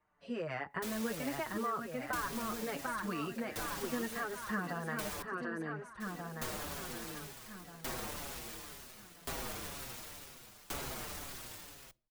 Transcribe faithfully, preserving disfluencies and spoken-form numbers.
here, and then we're going to get Mark back Mark next back week. Next, we're going to count this power down now. Power down now. Power down now.